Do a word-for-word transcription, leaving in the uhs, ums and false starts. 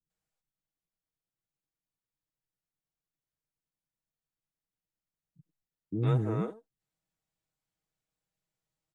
Uhum. Aham.